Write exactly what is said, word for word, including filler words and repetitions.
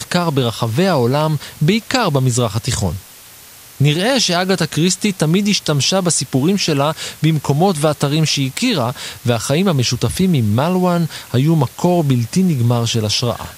מחקר ברחבי העולם, בעיקר במזרח התיכון. נראה שאגתה קריסטי תמיד השתמשה בסיפורים שלה במקומות ואתרים שהיא הכירה, והחיים המשותפים עם מלואן היו מקור בלתי נגמר של השראה.